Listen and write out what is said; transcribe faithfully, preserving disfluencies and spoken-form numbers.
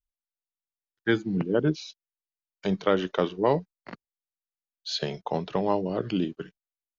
Três mulheres em traje casual se encontram ao ar livre.